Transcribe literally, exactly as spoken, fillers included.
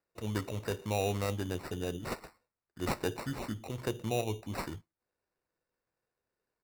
tombait complètement aux mains des nationalistes, le statut fut complètement repoussé.